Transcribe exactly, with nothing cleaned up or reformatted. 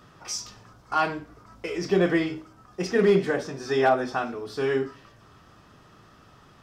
and it is going to be it's going to be interesting to see how this handles. So